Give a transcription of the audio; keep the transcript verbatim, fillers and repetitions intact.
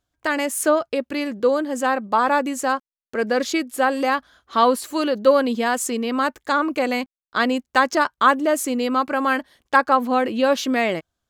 ताणें स एप्रिल दोन हजार बारा दिसा प्रदर्शीत जाल्ल्या हाऊसफुल दोन ह्या सिनेमांत काम केलें आनी ताच्या आदल्या सिनेमा प्रमाण ताका व्हड यश मेळ्ळें.